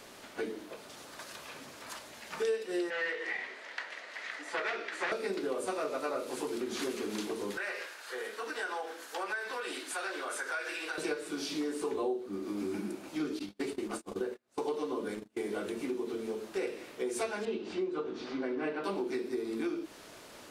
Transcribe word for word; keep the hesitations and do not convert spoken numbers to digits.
はい、で、えー、佐賀、佐賀県では佐賀だからこそできる支援ということで、えー、特にあのご案内の通り佐賀には世界的に活躍する シーエスオー が多く誘致できていますので、そことの連携ができることによって、えー、佐賀に親族知人がいない方も受けている